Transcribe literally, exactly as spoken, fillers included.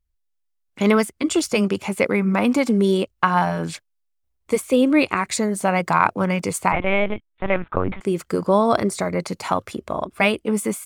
And it was interesting because it reminded me of the same reactions that I got when I decided that I was going to leave Google and started to tell people, right? It was this